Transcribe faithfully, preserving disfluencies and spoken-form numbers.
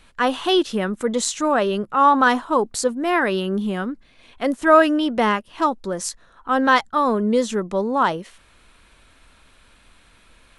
I hate him for destroying all my hopes of marrying him and throwing me back helpless on my own miserable life.